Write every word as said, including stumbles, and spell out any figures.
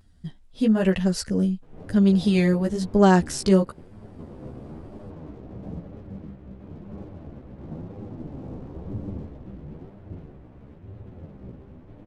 he muttered huskily, coming here with his black steel...